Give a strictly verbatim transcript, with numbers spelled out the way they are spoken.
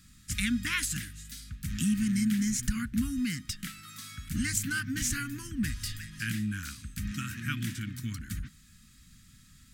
ambassadors, even in this dark moment. Let's not miss our moment. And now, the Hamilton Corner.